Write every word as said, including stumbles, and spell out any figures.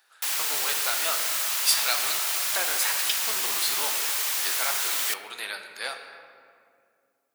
성공을 했다면 이 사람은 다른 사기꾼 노릇으로 이제 사람들 입에 오르내렸는데요.